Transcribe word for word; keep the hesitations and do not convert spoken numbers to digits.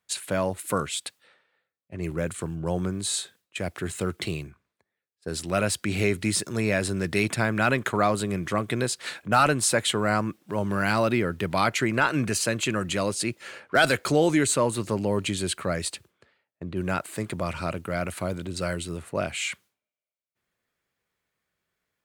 fell first. And he read from Romans chapter thirteen. It says, let us behave decently as in the daytime, not in carousing and drunkenness, not in sexual immorality or debauchery, not in dissension or jealousy. Rather, clothe yourselves with the Lord Jesus Christ, and do not think about how to gratify the desires of the flesh.